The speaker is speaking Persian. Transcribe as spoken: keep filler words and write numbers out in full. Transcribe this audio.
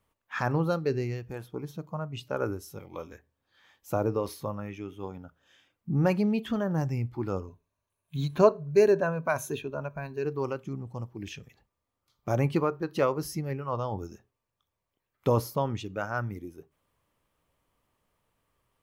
هنوزم بدهی پرسپولیس فکر کنم بیشتر از استقلاله سر داستانای جزو و اینا. مگه میتونه نده این پولا رو؟ تا بره دم بسته شدن پنجره دولت جور میکنه پولشو میده، برای اینکه باید بیاد جواب سی میلیون آدمو بده. داستان میشه، به هم میریزه.